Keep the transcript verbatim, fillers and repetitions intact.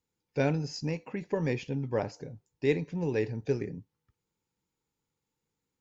Found in the Snake Creek Formation of Nebraska, dating from the late Hemphillian.